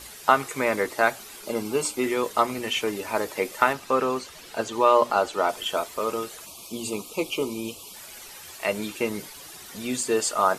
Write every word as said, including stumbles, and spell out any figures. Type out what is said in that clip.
I'm Commander Tech, and in this video I'm going to show you how to take time photos as well as rapid shot photos using PictureMe, and you can use this on